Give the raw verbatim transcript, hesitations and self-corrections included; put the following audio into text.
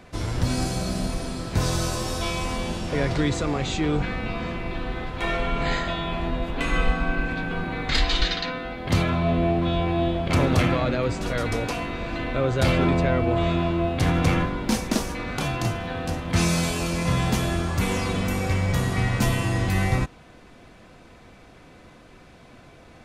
I got grease on my shoe. Oh my god, that was terrible. That was absolutely terrible.